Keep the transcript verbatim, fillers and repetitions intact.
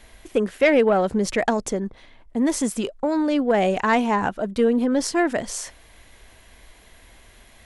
I think very well of Mister Elton, and this is the only way I have of doing him a service."